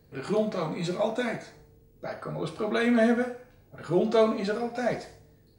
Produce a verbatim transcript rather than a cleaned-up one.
De grondtoon is er altijd. Wij kunnen wel eens problemen hebben, maar de grondtoon is er altijd.